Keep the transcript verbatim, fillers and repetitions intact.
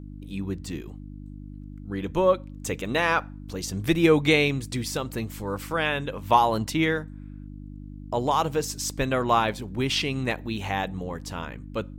you would do. Read a book, take a nap, play some video games, do something for a friend, volunteer. A lot of us spend our lives wishing that we had more time, but